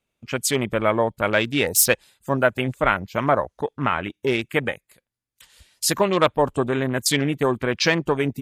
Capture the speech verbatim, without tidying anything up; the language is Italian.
associazioni per la lotta all'AIDS fondate in Francia, Marocco, Mali e Quebec. Secondo un rapporto delle Nazioni Unite, oltre centoventi